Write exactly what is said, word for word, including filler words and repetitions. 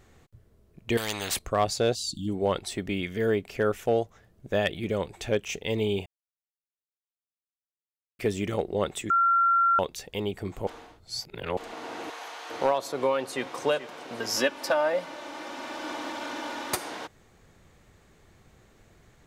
During this process, you want to be very careful that you don't touch any, because you don't want to out any components. We're also going to clip the zip tie.